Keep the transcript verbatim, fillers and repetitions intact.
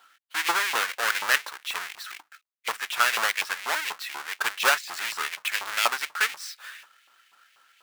He remembered an ornamental chimney sweep. If the Chinamakers had wanted to, they could just as easily have turned him out as a prince.